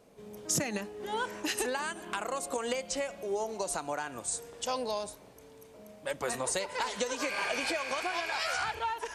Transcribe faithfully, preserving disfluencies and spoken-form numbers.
Cena. Flan, arroz con leche u hongos zamoranos. Chongos. Eh, pues no sé. Ah, yo dije, dije hongos. No, no, no.